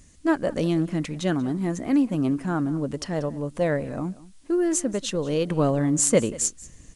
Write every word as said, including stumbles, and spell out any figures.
Not that the young country gentleman has anything in common with the titled Lothario, who is habitually a dweller in cities.